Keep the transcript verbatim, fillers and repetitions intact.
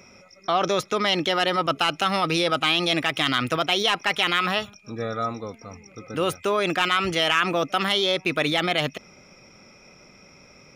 और दोस्तों मैं इनके बारे में बताता हूँ, अभी ये बताएंगे इनका क्या नाम। तो बताइए आपका क्या नाम है? जयराम गौतम। दोस्तों इनका नाम जयराम गौतम है, ये पिपरिया में रहते